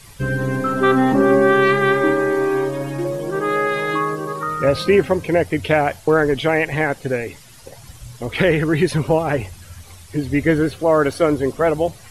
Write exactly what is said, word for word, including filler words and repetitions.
Yeah, Steve from Connected Cat wearing a giant hat today. Okay, the reason why is because this Florida sun's incredible.